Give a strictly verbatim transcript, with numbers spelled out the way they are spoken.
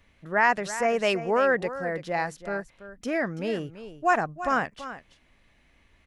Rather say they were, declared Jasper. Dear me, what a bunch.